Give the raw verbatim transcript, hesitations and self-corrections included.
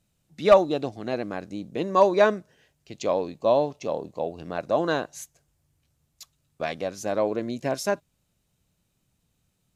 بیاید و هنر مردی بنمایم، که جایگاه جایگاه مردان است. و اگر ضراره می ترسد